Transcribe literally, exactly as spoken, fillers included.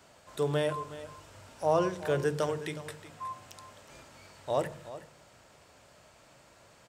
तो मैं ऑल कर देता हूँ टिक। और